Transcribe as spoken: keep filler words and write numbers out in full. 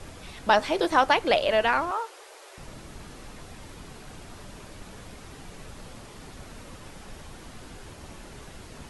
Bạn thấy tôi thao tác lẹ rồi đó.